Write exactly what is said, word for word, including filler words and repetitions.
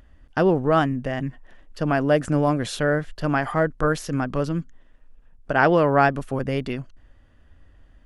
I will run, then, till my legs no longer serve, till my heart bursts in my bosom, but I will arrive before they do.